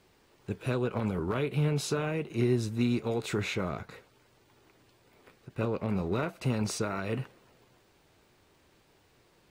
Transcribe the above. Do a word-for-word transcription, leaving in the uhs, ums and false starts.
The pellet on the right-hand side is the Ultrashock. The pellet on the left-hand side